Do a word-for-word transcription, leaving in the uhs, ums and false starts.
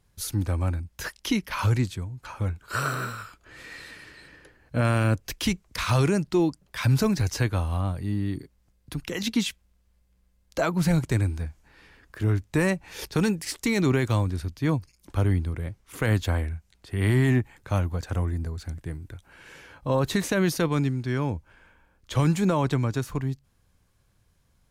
좋습니다만은 특히 가을이죠. 가을. 아, 특히 가을은 또 감성 자체가 이 좀 깨지기 쉽다고 생각되는데 그럴 때 저는 스팅의 노래 가운데서도요. 바로 이 노래 Fragile 제일 가을과 잘 어울린다고 생각됩니다. 어, 칠삼일사 번님도요. 전주 나오자마자 소리